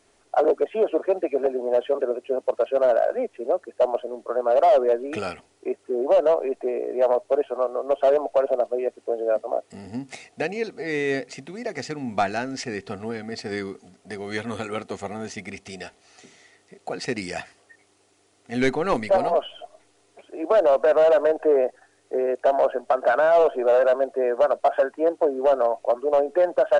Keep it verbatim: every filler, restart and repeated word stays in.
Algo que sí es urgente, que es la eliminación de los derechos de exportación a la leche, ¿no? Que estamos en un problema grave allí. Claro. Este, y bueno, este, digamos, por eso no, no, no sabemos cuáles son las medidas que pueden llegar a tomar. Uh-huh. Daniel, eh, si tuviera que hacer un balance de estos nueve meses de, de gobierno de Alberto Fernández y Cristina, ¿cuál sería? En lo económico, estamos, ¿no? Y bueno, verdaderamente eh, estamos empantanados y verdaderamente, bueno, pasa el tiempo y bueno, cuando uno intenta sacar